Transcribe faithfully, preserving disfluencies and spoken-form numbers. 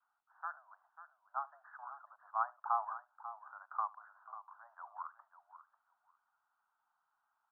Certainly, certainly, nothing short of a divine power could accomplish so great a work.